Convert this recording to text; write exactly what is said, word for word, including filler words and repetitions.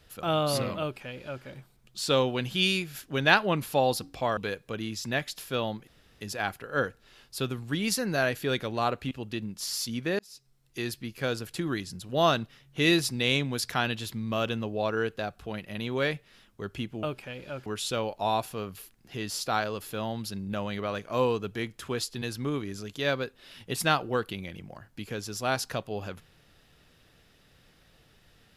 film. Oh, so, okay, okay. So when he when that one falls apart a bit, but his next film is After Earth. So the reason that I feel like a lot of people didn't see this is because of two reasons. One, his name was kind of just mud in the water at that point anyway, where people okay, okay. were so off of his style of films and knowing about like, oh, the big twist in his movies. Like, yeah, but it's not working anymore because his last couple have